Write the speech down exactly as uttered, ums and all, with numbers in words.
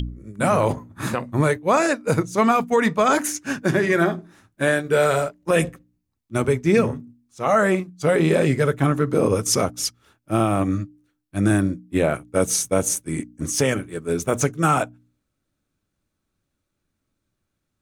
no. no. I'm like, what? Somehow forty bucks, you know? And uh, like, no big deal. Mm-hmm. Sorry. Sorry. Yeah, you got a counterfeit bill. That sucks. Um, and then, yeah, that's that's the insanity of this. That's like not